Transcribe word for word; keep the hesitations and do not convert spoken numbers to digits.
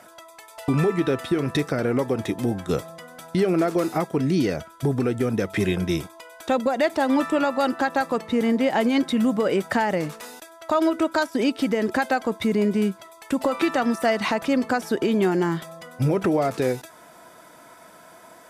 Umoju da piong te kare logon ti bugga. Piong nagon ako liya bubulo jonde a pirindi. To gwadeta ngutu logon kata ko pirindi anyen ti lubo e kare. Ko ngutu kasu ikiden kata ko pirindi. Tuko kita Musaid Hakim kasu inyona. Ngotu wate.